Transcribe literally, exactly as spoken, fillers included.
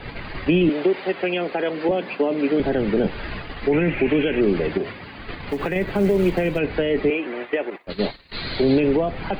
미 인도태평양 사령부와 주한미군 사령부는 오늘 보도자료를 내고 북한의 탄도미사일 발사에 대해 인지하고 있다며 동맹과